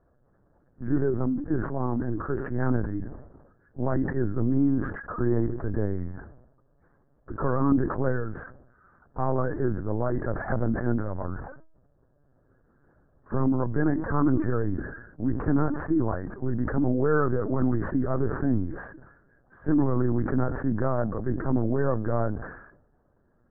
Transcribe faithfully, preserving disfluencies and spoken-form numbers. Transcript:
Judaism, Islam, and Christianity, light is the means to create the day. The Quran declares, Allah is the light of heaven and of earth. From rabbinic commentaries, we cannot see light. We become aware of it when we see other things. Similarly, we cannot see God, but become aware of God